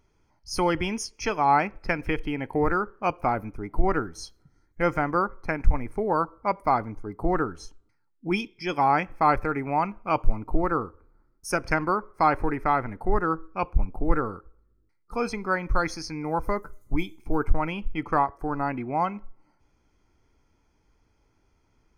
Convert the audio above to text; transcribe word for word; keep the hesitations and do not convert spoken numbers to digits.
Soybeans, July, ten fifty and a quarter, up five and three quarters. November, ten twenty-four, up five and three quarters. Wheat, July, five thirty-one, up one quarter. September, five forty-five and a quarter, up one quarter. Closing grain prices in Norfolk: wheat four twenty, new crop four ninety-one.